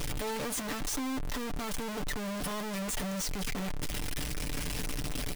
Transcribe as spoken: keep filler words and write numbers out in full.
There is an absolute telepathy between the audience and the speaker.